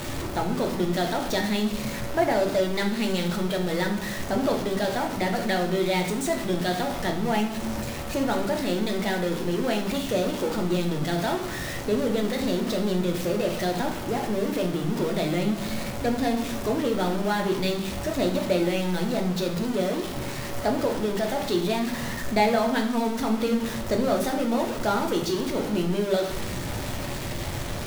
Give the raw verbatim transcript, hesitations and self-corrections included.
Tổng cục Đường cao tốc cho hay, bắt đầu từ năm hai nghìn không trăm mười lăm, Tổng cục Đường cao tốc đã bắt đầu đưa ra chính sách đường cao tốc cảnh quan, hy vọng có thể nâng cao được mỹ quan thiết kế của không gian đường cao tốc để người dân có thể trải nghiệm được vẻ đẹp cao tốc giáp núi ven biển của Đài Loan. Đồng thời cũng hy vọng qua việc này có thể giúp Đài Loan nổi danh trên thế giới. Tổng cục Đường cao tốc chỉ ra, đại lộ Hoàng Hôn Thông Tiêu, tỉnh lộ sáu mươi mốt có vị trí thuộc huyện Miêu Lực.